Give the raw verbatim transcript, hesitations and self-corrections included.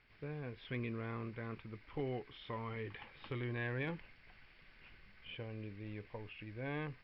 there, swinging round down to the port side saloon area, showing you the upholstery there.